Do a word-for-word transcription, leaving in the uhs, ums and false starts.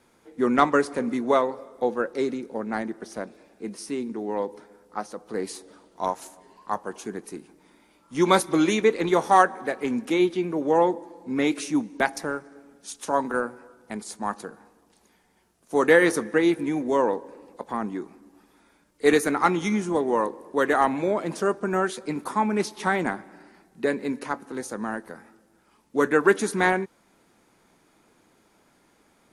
your numbers can be well over eighty or ninety percent in seeing the world as a place of opportunity. You must believe it in your heart that engaging the world makes you better, stronger, and smarter. For there is a brave new world upon you. It is an unusual world where there are more entrepreneurs in communist China than in capitalist America, where the richest man